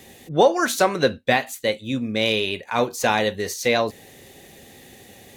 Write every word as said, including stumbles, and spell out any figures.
What were some of the bets that you made outside of this sales?